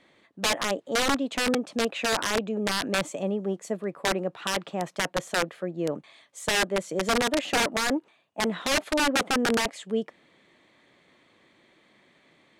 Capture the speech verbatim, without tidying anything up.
But I am determined to make sure I do not miss any weeks of recording a podcast episode for you. So this is another short one, and hopefully within the next week,